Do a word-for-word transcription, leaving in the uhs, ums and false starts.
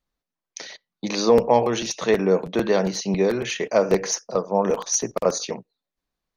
Ils ont enregistré leurs deux derniers singles chez Avex avant leur séparation.